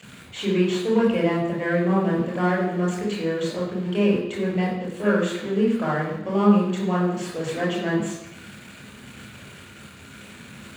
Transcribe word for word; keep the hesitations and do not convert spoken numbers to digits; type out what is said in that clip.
She reached the wicket at the very moment the guard of the musketeers opened the gate to admit the first relief guard belonging to one of the Swiss regiments.